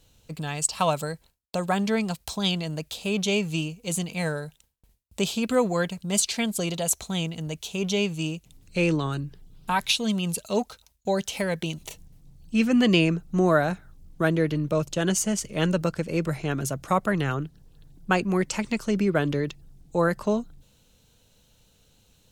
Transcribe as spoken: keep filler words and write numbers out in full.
Recognized, however, the rendering of plain in the K J V is an error. The Hebrew word mistranslated as plain in the K J V, Elon, actually means oak or terebinth. Even the name Moreh, rendered in both Genesis and the Book of Abraham as a proper noun, might more technically be rendered oracle,